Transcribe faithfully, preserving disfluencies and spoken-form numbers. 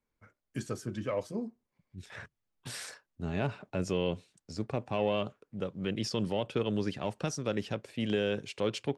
Ist das für dich auch so? Naja, also Superpower, da, wenn ich so ein Wort höre, muss ich aufpassen, weil ich habe viele Stolzstrukturen